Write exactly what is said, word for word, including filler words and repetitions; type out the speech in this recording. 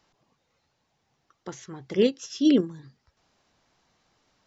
посмотреть фильмы